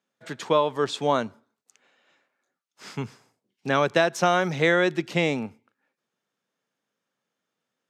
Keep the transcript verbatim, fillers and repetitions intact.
Chapter twelve, verse one. Now at that time, Herod the king